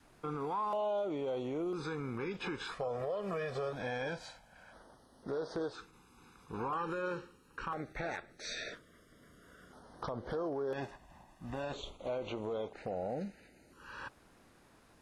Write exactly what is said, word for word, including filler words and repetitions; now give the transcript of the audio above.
And why we are using matrix for one reason is this is rather compact compared with this algebraic form.